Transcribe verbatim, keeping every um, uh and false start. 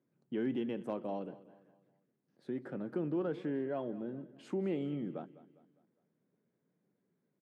有一点点糟糕的，所以可能更多的是让我们书面英语吧。